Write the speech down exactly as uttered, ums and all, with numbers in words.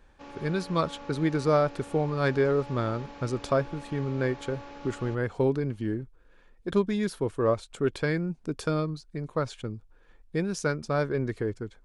For inasmuch as we desire to form an idea of man as a type of human nature which we may hold in view, it will be useful for us to retain the terms in question, in the sense I have indicated.